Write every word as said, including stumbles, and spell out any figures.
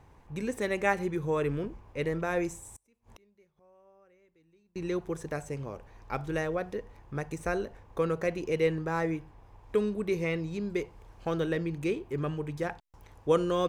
gilla Sénégal heɓi hoore mum eɗen mbawi siftinde hooreɓe leydi Léopold Sédar Senghor Abdoulaye Wade Macky Sall kono kadi eɗen mbawi tongude hen yimɓe hono Lamine Gueye e Mamadou Dia wonnoɓe